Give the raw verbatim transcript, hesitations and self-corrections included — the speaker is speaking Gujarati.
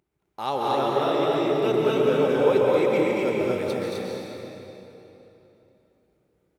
આ ઓરડામાં એક ઉંદર મરી ગયો હોય તેવી વિગત ધરાવે છે.